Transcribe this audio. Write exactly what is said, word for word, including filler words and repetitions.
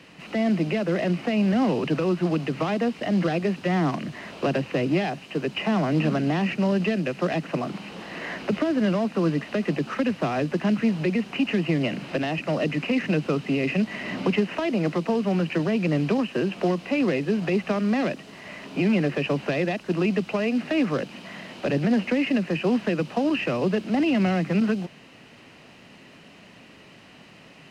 stand together and say no to those who would divide us and drag us down. Let us say yes to the challenge of a national agenda for excellence. The president also is expected to criticize the country's biggest teachers union, the National Education Association, which is fighting a proposal Mister Reagan endorses for pay raises based on merit. Union officials say that could lead to playing favorites, but administration officials say the polls show that many Americans agree.